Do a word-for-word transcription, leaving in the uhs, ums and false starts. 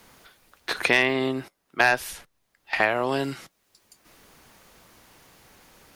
Cocaine, meth, heroin.